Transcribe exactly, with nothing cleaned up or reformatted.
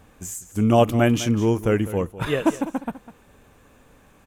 Do not mention Rule thirty-four. Yes.